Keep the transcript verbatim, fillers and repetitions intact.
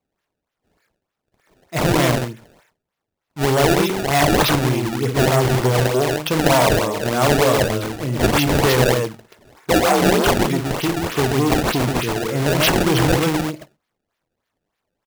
And lady asked me if I would go up tomorrow, and I wasn't, and she said, well, I wish we could keep for this teacher, and she was really